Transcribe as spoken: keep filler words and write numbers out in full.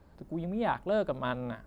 แต่กูยังไม่อยากเลิกกับมันอ่ะ